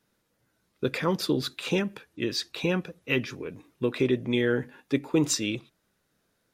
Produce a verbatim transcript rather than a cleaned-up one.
The council's camp is Camp Edgewood, located near DeQuincy.